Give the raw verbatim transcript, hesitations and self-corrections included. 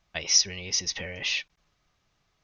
Ice renews his parish.